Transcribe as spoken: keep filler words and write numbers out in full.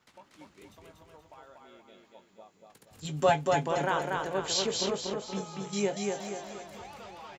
Ебать, бай, баран, это вообще просто пиздец.